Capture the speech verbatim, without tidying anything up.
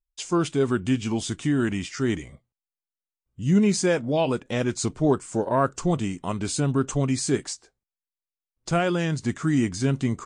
first ever digital securities trading. Unisat Wallet added support for A R C twenty on December twenty-sixth. Thailand's decree exempting